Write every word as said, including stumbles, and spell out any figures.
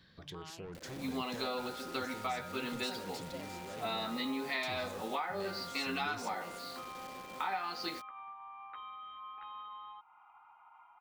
You want to go with the thirty-five foot invisible. Um, then you have a wireless and a non-wireless. I honestly